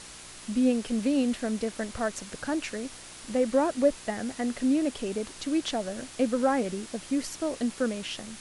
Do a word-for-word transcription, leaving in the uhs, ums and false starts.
Being convened from different parts of the country, they brought with them and communicated to each other a variety of useful information.